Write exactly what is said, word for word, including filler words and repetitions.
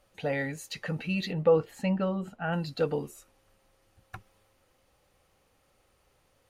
players to compete in both singles and doubles.